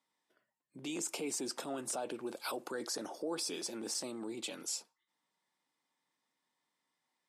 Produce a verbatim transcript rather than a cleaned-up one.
These cases coincided with outbreaks in horses in the same regions.